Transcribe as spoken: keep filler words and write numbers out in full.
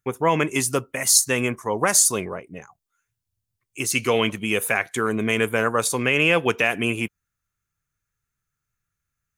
with Roman is the best thing in pro wrestling right now. Is he going to be a factor in the main event of WrestleMania? Would that mean he